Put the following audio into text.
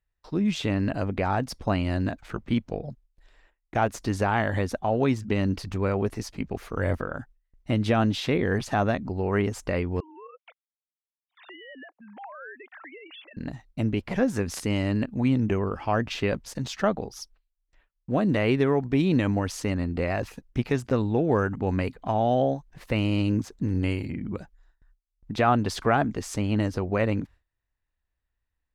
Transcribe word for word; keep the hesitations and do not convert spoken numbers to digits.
conclusion of God's plan for people. God's desire has always been to dwell with his people forever, and John shares how that glorious day will look. And because of sin, we endure hardships and struggles. One day there will be no more sin and death, because the Lord will make all things new. John described the scene as a wedding